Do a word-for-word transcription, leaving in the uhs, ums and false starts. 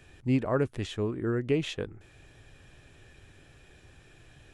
need artificial irrigation.